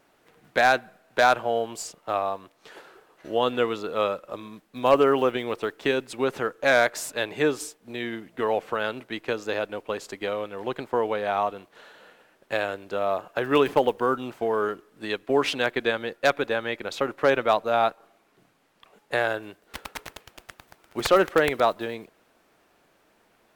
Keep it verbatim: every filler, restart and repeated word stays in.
bad bad homes. Um, one, there was a, a mother living with her kids with her ex and his new girlfriend because they had no place to go and they were looking for a way out. And and uh, I really felt a burden for the abortion epidemic, epidemic, and I started praying about that. And we started praying about doing